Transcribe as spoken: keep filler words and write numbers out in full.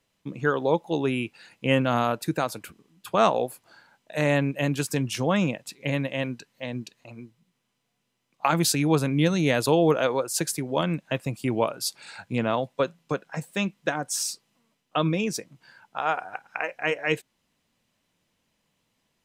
here locally in uh, two thousand twelve, and and just enjoying it, and and and and obviously he wasn't nearly as old. At sixty-one, I think he was, you know, but but I think that's amazing. Uh, I I. I